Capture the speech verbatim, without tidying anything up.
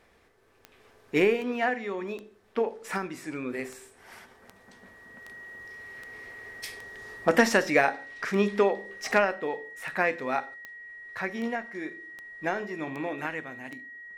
永遠にあるようにと賛美するのです。私たちが国と力と栄とは限りなく汝のものなればなり、